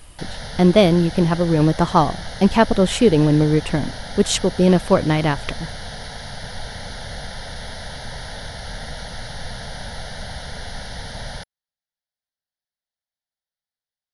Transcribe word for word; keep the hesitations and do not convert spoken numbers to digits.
And then you can have a room at the hall, and capital shooting when we return, which will be in a fortnight after.